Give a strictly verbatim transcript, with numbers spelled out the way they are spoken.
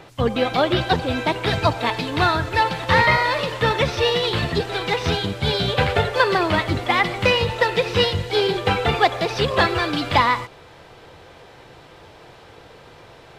お料理、お洗濯、お買い物、ああ忙しい忙しい。ママはいたって忙しい。私ママみたい。